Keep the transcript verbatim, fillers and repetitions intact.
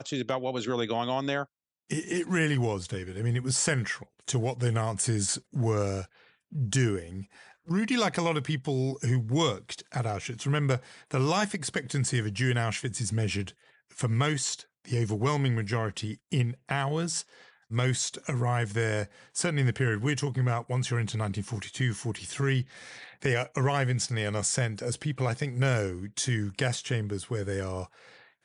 Nazis about what was really going on there? It, it really was, David. I mean, it was central to what the Nazis were doing. Rudy, like a lot of people who worked at Auschwitz, remember, the life expectancy of a Jew in Auschwitz is measured for most, the overwhelming majority, in hours. Most arrive there, certainly in the period we're talking about, once you're into nineteen forty-two, forty-three, they arrive instantly and are sent, as people I think know, to gas chambers where they are